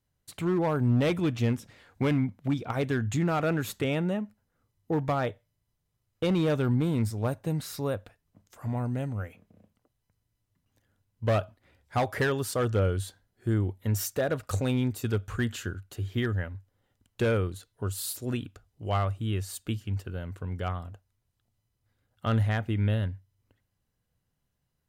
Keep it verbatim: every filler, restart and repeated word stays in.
through our negligence when we either do not understand them or by any other means let them slip from our memory. But how careless are those who, instead of clinging to the preacher to hear him, doze or sleep while he is speaking to them from God. Unhappy men.